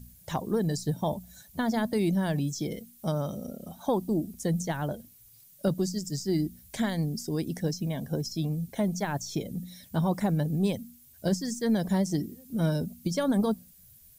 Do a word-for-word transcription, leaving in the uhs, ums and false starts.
讨论的时候，大家对于它的理解呃厚度增加了，而不是只是看所谓一颗星两颗星，看价钱，然后看门面，而是真的开始呃比较能够